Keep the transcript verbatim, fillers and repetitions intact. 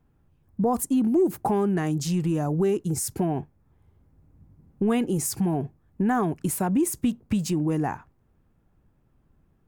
but e move come nigeria where e spawn wen e small. Now e sabi speak pidgin wella.